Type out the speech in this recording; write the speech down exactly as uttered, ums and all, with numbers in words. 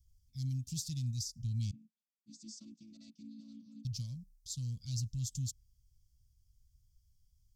I'm interested in this domain. Is this something that I can learn on the job? So as opposed to